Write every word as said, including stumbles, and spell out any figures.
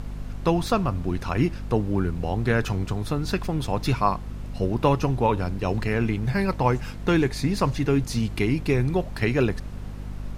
到新聞媒體到互聯網嘅重重信息封鎖之下，好多中國人，尤其係年輕一代，對歷史甚至對自己嘅屋企嘅歷